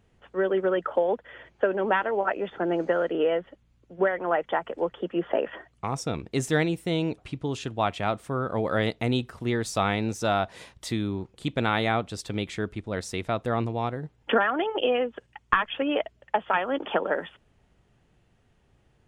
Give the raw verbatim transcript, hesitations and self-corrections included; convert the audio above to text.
really, really cold. So no matter what your swimming ability is, wearing a life jacket will keep you safe. Awesome. Is there anything people should watch out for, or, or any clear signs uh, to keep an eye out just to make sure people are safe out there on the water? Drowning is actually a silent killer.